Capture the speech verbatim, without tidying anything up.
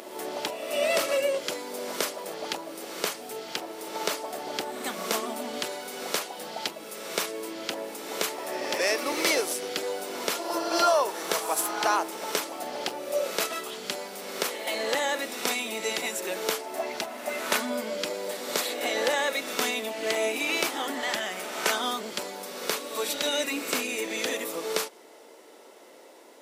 Bello music, love, capacitado. I love it when you dance, girl. Mm. I love it when you play all night long. Pois tudo em ti é beautiful.